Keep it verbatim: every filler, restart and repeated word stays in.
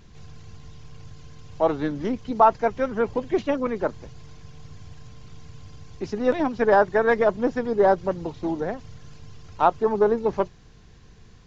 और जिंदगी की बात करते हैं तो फिर खुद किस्तें क्यों नहीं करते? इसलिए नहीं हमसे रियायत कर रहे कि अपने से भी रियायत मत मकसूद है। आपके मुतल्लिक तो